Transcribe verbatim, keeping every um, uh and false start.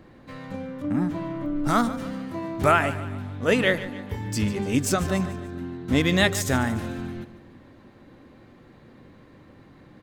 Huh? Huh? Bye. Later. Do you need something? Maybe next time.